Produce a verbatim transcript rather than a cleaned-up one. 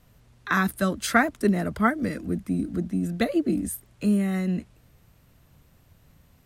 I felt trapped in that apartment with the with these babies. And